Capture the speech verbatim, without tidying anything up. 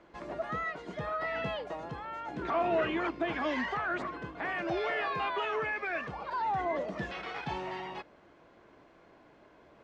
Call your pig home first and win the blue ribbon!